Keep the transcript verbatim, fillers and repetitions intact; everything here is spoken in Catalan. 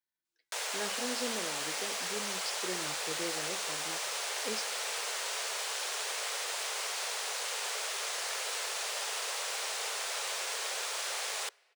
La frase melòdica, d'una extrema puresa de forma, és